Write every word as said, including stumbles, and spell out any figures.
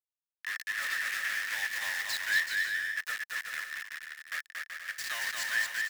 Solid state.